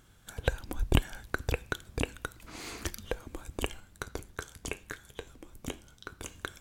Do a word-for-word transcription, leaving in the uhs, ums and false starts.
La matraca, traca, traca. La matraca, traca, traca. La matraca, traca,